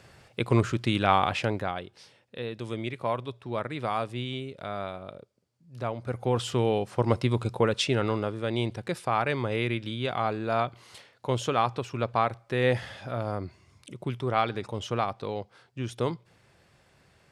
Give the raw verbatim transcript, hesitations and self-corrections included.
e conosciuti là a Shanghai, eh, dove mi ricordo tu arrivavi uh, da un percorso formativo che con la Cina non aveva niente a che fare, ma eri lì al consolato sulla parte uh, culturale del consolato, giusto?